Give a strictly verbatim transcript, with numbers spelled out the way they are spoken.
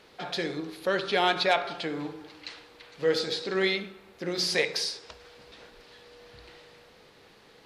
two, First John chapter two, verses three through six.